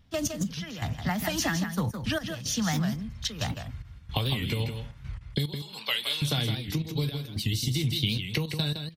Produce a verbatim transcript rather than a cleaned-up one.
天气志远来分享一组热点新闻。志远，好的，宇宙。美国总统拜登在中国国家主席习近平周三